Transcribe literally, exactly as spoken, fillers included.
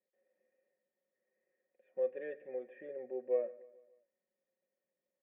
смотреть мультфильм буба